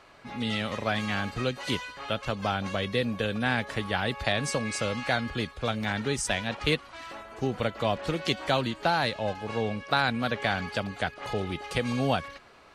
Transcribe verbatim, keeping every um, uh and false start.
มีรายงานธุรกิจรัฐบาลไบเดนเดินหน้าขยายแผนส่งเสริมการผลิตพลังงานด้วยแสงอาทิตย์ผู้ประกอบธุรกิจเกาหลีใต้ออกโรงต้านมาตรการจำกัดโควิดเข้มงวด